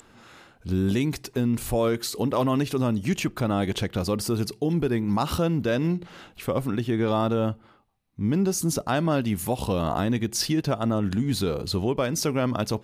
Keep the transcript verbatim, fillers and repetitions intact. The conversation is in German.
LinkedIn folgst und auch noch nicht unseren YouTube-Kanal gecheckt hast, solltest du das jetzt unbedingt machen, denn ich veröffentliche gerade mindestens einmal die Woche eine gezielte Analyse, sowohl bei Instagram als auch